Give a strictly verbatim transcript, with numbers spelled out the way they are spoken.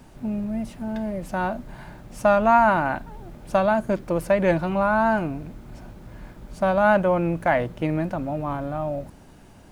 ไม่ใช่ซาซาร่าซาร่าคือตัวไส้เดือนข้างล่างซาร่าโดนไก่กินมาตั้งแต่เมื่อวานแล้ว